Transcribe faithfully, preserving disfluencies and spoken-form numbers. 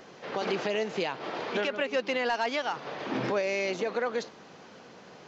con diferencia. ¿Y no qué precio tiene la gallega? Pues yo creo que